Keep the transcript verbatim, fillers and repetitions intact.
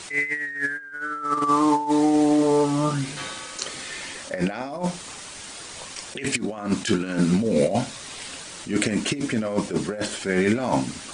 And now, if you want to learn more, you can keep, you know, the breath very long.